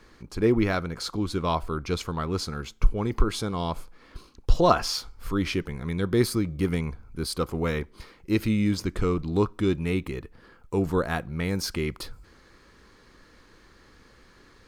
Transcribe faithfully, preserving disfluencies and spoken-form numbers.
Today we have an exclusive offer just for my listeners, twenty percent off plus free shipping. I mean, they're basically giving this stuff away if you use the code LOOKGOODNAKED over at Manscaped.